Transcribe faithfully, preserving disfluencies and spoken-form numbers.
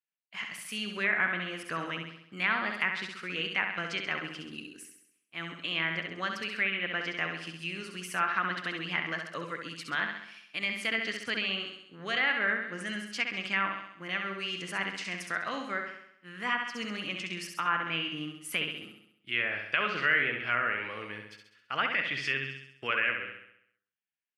see where our money is going. Now let's actually create that budget that we can use. And, and once we created a budget that we could use, we saw how much money we had left over each month. And instead of just putting whatever was in this checking account whenever we decided to transfer over, that's when we introduced automating saving. Yeah, that was a very empowering moment. I like that you said whatever.